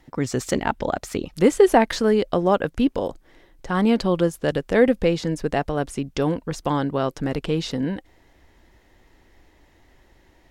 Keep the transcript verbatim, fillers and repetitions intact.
resistant epilepsy. This is actually a lot of people. Tanya told us that a third of patients with epilepsy don't respond well to medication.